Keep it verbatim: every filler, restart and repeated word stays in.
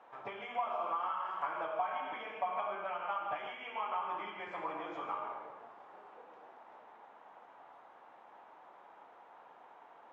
தெளிவா சொன்னா அந்த படிப்பு என் பக்கம் இருந்தால் தான் தைரியமா நாம டீல் பேச முடியும்னு சொன்னாங்க.